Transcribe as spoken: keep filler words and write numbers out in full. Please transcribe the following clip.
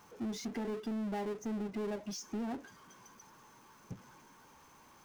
musikarekin baretzen dituela piztiak.